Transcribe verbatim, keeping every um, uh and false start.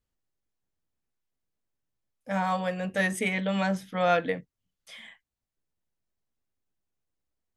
Ah, bueno, entonces sí es lo más probable.